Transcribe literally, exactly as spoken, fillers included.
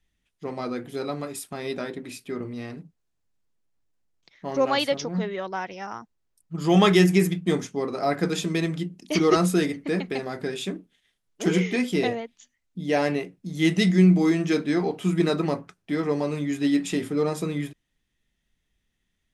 Roma da güzel ama İspanya'yı da ayrı bir istiyorum yani. Ondan Roma'yı da çok sonra övüyorlar ya. Roma gez gez bitmiyormuş bu arada. Arkadaşım benim gitti, Floransa'ya gitti benim arkadaşım. Çocuk diyor ki Evet. yani yedi gün boyunca diyor otuz bin adım attık diyor. Roma'nın yüzde yirmi şey Floransa'nın